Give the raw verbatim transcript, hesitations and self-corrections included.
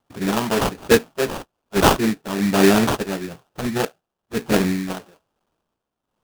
Ambos efectos resulta un balance radiactivo determinado.